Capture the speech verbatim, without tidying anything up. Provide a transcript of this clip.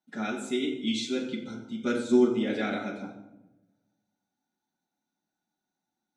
काल से ईश्वर की भक्ति पर जोर दिया जा रहा था।